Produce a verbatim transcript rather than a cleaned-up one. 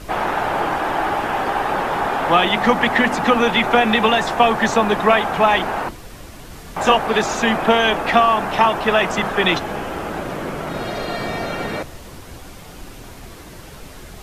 Well, you could be critical of the defending, but let's focus on the great play. Top with a superb, calm, calculated finish.